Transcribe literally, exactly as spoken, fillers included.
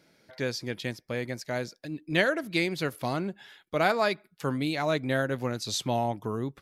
and get a chance to play against guys. And narrative games are fun, but I like, for me, I like narrative when it's a small group.